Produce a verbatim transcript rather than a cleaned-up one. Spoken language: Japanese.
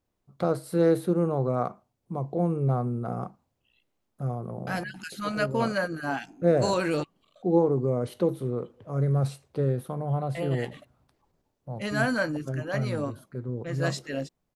達成するのが、まあ、困難なああ、なんかのそんな困ことが、難なええ、ゴールを。ゴールが一つありまして、その話を、ええまあ、え、聞いて何なんですか？もらいたいん何をですけど、目いや、指してらっしゃる？